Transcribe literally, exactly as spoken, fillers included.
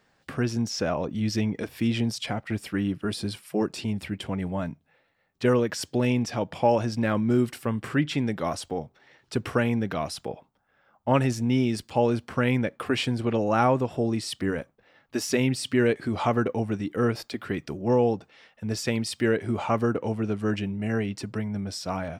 prison cell using Ephesians chapter three, verses fourteen through twenty-one. Darrell explains how Paul has now moved from preaching the gospel to praying the gospel. On his knees, Paul is praying that Christians would allow the Holy Spirit, the same Spirit who hovered over the earth to create the world, and the same Spirit who hovered over the Virgin Mary to bring the Messiah,